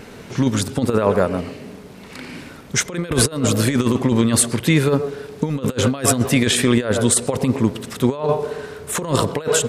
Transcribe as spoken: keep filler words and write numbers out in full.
Clubes de Ponta Delgada. Nos primeiros anos de vida do Clube União Esportiva, uma das mais antigas filiais do Sporting Clube de Portugal, foram repletos